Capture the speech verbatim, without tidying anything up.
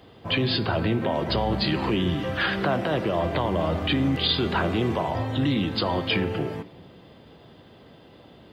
君士坦丁堡召集会议，但代表到了君士坦丁堡立遭拘捕。